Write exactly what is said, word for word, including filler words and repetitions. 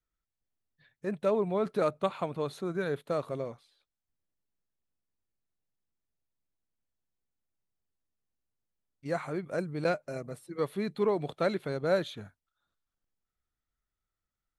انت اول ما قلت قطعها متوسطه دي عرفتها خلاص. يا حبيب قلبي لا، بس يبقى في طرق مختلفه يا باشا.